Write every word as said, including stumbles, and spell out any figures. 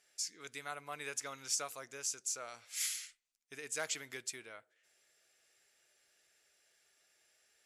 with the amount of money that's going into stuff like this, it's uh, it, it's actually been good too to